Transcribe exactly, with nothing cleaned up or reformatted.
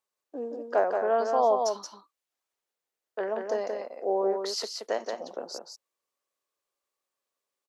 그러니까요. 그래서 자 연령대 오육십 대 정도였어요.